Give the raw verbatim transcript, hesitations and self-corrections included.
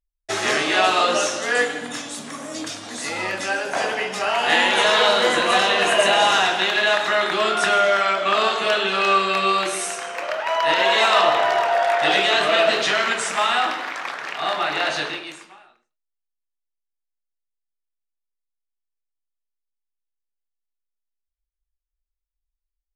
There he goes. And that is going to be time. There he goes. And that is time. Leave it up for Gunter Mukalus. There you go. Did you guys make the German smile? Oh my gosh, I think he's